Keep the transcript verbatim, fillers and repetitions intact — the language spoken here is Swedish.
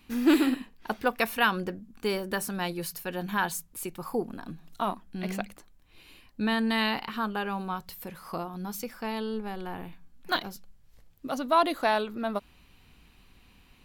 Att plocka fram det, det, det som är just för den här situationen. Ja, mm. exakt. Men eh, handlar det om att försköna sig själv eller? Nej, alltså, alltså var dig själv men var